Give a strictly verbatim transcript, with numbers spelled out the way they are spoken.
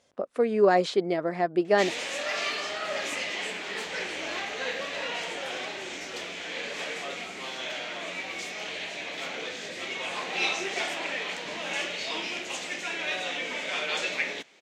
But for you, I should never have begun.